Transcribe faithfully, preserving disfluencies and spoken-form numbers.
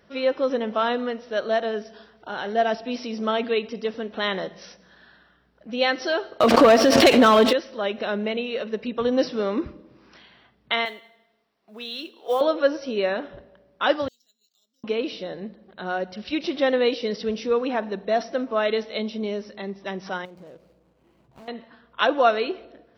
Vehicles and environments that let us, uh, let our species migrate to different planets. The answer, of course, is technologists, like uh, many of the people in this room. And we, all of us here, I believe, have the obligation uh, to future generations to ensure we have the best and brightest engineers and, and scientists. And I worry